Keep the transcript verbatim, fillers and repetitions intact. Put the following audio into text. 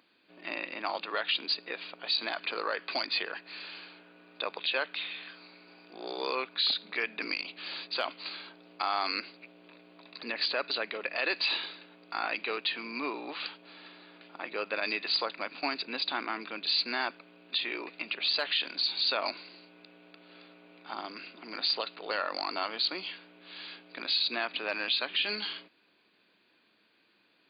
in all directions if I snap to the right points here. Double check. Looks good to me. So, um, next step is I go to Edit. I go to Move. I go that I need to select my points, and this time I'm going to snap to intersections. So, um, I'm going to select the layer I want, obviously. I'm going to snap to that intersection.